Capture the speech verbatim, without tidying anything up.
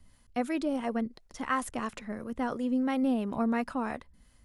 Every day I went to ask after her without leaving my name or my card.